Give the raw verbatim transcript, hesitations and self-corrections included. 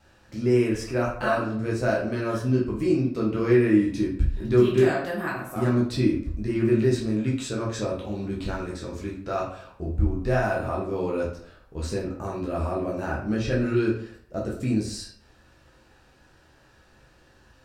ler, skrattar, ja. Du vet så här. Medan nu på vintern då är det ju typ... Då, det är döden här alltså. Ja men typ. Det är ju väl det som är lyxen också, att om du kan liksom flytta och bo där halvåret och sen andra halvan här. Men känner du att det finns